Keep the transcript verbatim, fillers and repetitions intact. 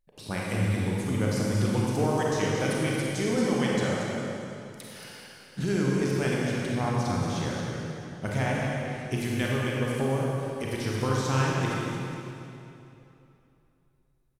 Plant anything before you have something to look forward to. That's what we have to do in the winter. Who is planning a trip to Provincetown this year? Okay? If you've never been before, if it's your first time, if